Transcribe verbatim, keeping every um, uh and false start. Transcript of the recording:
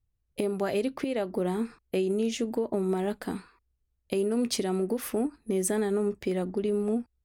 Embwa erikwiragura eine eijugo omu maraka, eine omukira mugufu neeza n'omupiira gurimu